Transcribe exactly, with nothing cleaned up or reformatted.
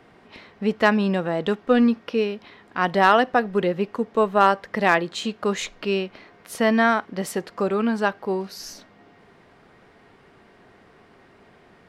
vitamínové doplňky a dále pak bude vykupovat králičí košky, cena deset korun za kus.